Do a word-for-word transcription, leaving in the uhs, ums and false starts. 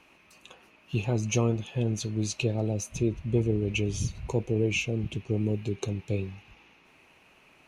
He has joined hands with Kerala State Beverages Corporation to promote the campaign.